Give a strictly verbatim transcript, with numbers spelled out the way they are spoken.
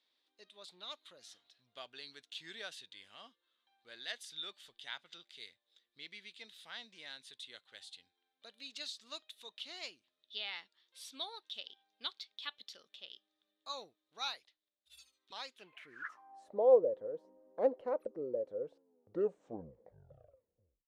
It was not present. Bubbling with curiosity, huh? Well, let's look for capital K. Maybe we can find the answer to your question. But we just looked for K. Yeah, small k, not capital K. Oh, right. Python treats small letters and capital letters different.